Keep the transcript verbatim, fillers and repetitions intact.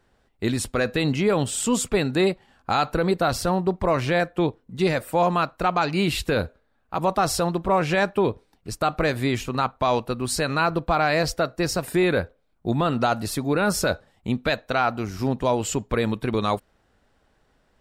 Eles pretendiam suspender a tramitação do projeto de reforma trabalhista. A votação do projeto está previsto na pauta do Senado para esta terça-feira. O mandado de segurança, impetrado junto ao Supremo Tribunal